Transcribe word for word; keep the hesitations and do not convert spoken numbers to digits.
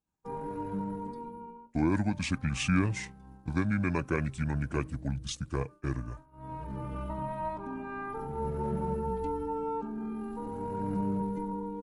Το έργο της Εκκλησίας δεν είναι να κάνει κοινωνικά και πολιτιστικά έργα.